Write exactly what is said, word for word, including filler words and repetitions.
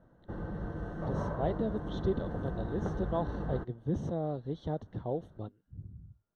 Des Weiteren steht auf meiner Liste noch ein gewisser Richard Kaufmann.